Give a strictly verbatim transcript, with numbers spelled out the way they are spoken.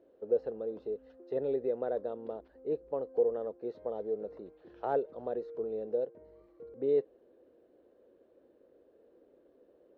પ્રદર્શન મળ્યું છે, જેના લીધે અમારા ગામમાં એક પણ કોરોનાનો કેસ પણ આવ્યો નથી. હાલ અમારી સ્કૂલની અંદર બે